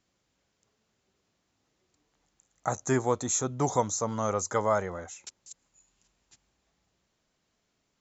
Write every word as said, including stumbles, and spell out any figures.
а ты вот еще духом со мной разговариваешь